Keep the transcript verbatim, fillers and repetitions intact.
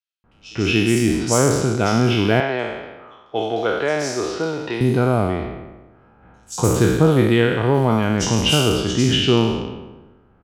doživeli svoje vsakdanje življenje, obogateni z vsemi temi darovi. Ko se prvi del romanja ne konča v svetišču,